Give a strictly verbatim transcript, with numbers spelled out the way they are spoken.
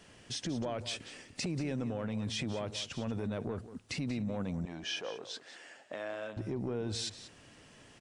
to watch T V in the morning, and she watched one of the network T V morning news shows. And it was